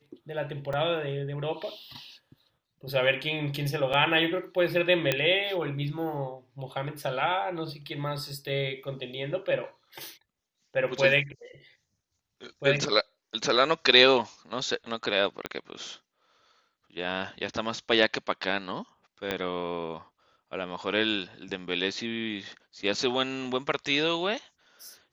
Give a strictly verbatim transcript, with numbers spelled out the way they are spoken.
de la temporada de, de Europa. Pues a ver quién, quién se lo gana. Yo creo que puede ser Dembélé o el mismo Mohamed Salah. No sé quién más esté contendiendo, pero, pero pues puede el, que... Puede el, Salah, el Salah no creo, no sé, no creo, porque pues ya, ya está más para allá que para acá, ¿no? Pero a lo mejor el, el Dembélé si, si hace buen, buen partido, güey.